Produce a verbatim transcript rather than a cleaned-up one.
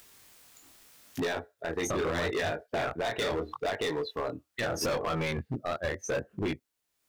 Yeah, I think Something you're right. Like yeah, that, yeah, that game was that game was fun. Yeah, so I mean, uh, like I said, we